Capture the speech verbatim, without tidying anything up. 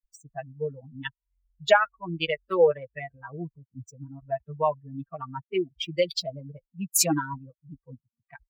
Università di Bologna, già con direttore per la U T U F insieme a Norberto Bobbio e Nicola Matteucci del celebre Dizionario di Politica.